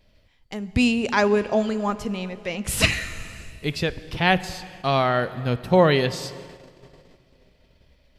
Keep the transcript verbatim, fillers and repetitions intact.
And B, I would only want to name it Banks. Except cats are notorious